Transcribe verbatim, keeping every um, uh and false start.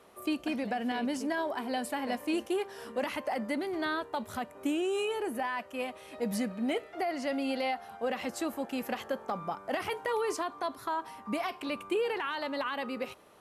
فيكي ببرنامجنا واهلا وسهلا فيكي، ورح تقدم لنا طبخه كثير زاكيه بجبنتنا الجميله ورح تشوفوا كيف رح تتطبق. رح نتوج هالطبخه باكل كثير العالم العربي بيحب